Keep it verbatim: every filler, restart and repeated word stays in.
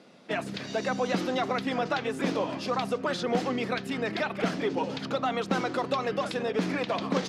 Таке пояснення в графі мета візиту. Щоразу пишемо у міграційних картках типу: шкода, між нами кордони досі не відкрито. Хоч